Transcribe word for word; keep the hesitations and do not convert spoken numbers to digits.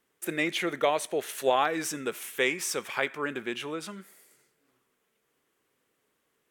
the nature of the gospel flies in the face of hyper-individualism?